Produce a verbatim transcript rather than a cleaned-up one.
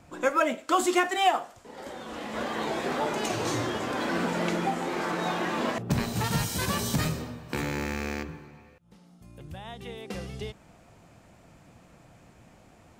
Everybody, go see Captain EO! The magic of